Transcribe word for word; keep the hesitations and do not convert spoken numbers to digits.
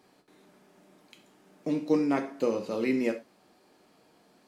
Un connector de línia